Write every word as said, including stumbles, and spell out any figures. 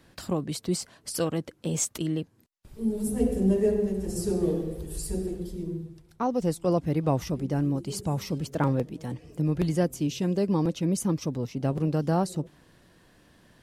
თხრობისთვის სწორედ ეს სტილი. ალბათ ეს ყველაფერი ბავშვობიდან მოდის, ბავშვობის ტრამვებიდან. დემობილიზაციის შემდეგ მამა ჩემი სამშობლოში დაბრუნდა და